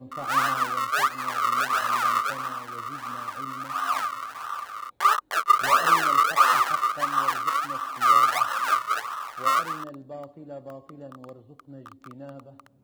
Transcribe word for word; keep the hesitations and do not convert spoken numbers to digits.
وانفعنا وانفعنا بما علمتنا وزدنا علما وأرنا الحق حقا وارزقنا اتباعه وأرنا الباطل باطلا وارزقنا اجتنابه